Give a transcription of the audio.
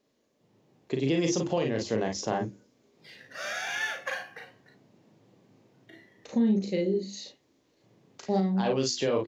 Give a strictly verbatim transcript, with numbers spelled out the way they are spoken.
Could you give me some pointers for next time? Pointers? Well, I was joking.